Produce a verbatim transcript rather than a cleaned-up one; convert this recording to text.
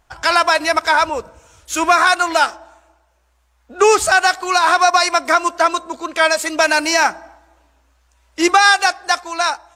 kalaban niya makahamot. Subhanallah. Dusa dakula hababay maghamot-hamot bukun kana sinbanan niya. Ibadat dakula.